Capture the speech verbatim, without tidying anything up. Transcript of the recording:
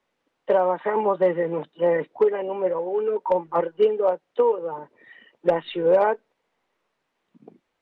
trabajamos desde nuestra escuela número uno compartiendo a toda la ciudad